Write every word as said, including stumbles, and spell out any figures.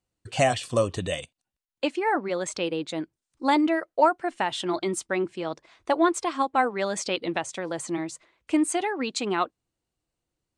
cash flow today. If you're a real estate agent, lender, or professional in Springfield that wants to help our real estate investor listeners, consider reaching out